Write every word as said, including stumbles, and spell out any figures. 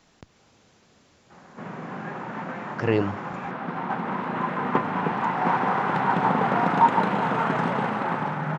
Крым.